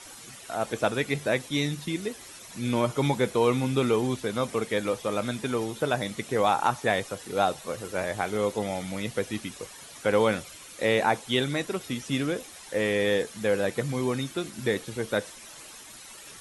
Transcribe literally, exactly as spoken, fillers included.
a pesar de que está aquí en Chile, no es como que todo el mundo lo use, ¿no? Porque lo, solamente lo usa la gente que va hacia esa ciudad, pues, o sea, es algo como muy específico. Pero bueno, eh, aquí el metro sí sirve, eh, de verdad que es muy bonito, de hecho se está